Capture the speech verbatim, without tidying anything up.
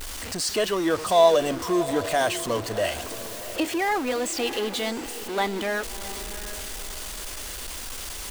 to schedule your call and improve your cash flow today. If you're a real estate agent, lender,